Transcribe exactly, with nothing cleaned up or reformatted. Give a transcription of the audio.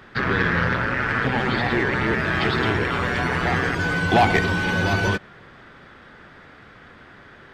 Come on, here, here, just do it. Lock it. Lock it.